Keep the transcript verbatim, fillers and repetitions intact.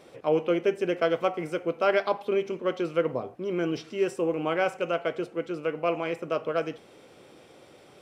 Autoritățile care fac executare, absolut niciun proces verbal. Nimeni nu știe să urmărească dacă acest proces verbal mai este datorat de